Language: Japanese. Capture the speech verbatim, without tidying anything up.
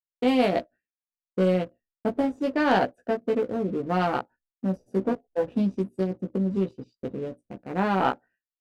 で、で、私が使ってるオイルは、もうすごくこう品質をとても重視してるやつだから、